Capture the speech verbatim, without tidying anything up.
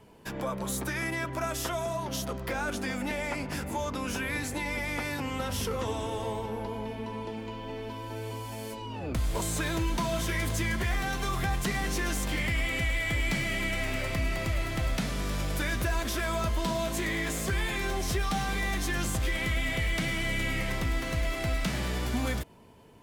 По пустыне прошел, чтоб каждый в ней воду жизни нашел. О, Сын Божий, в тебе дух отеческий, ты также во плоти Сын человеческий. Мы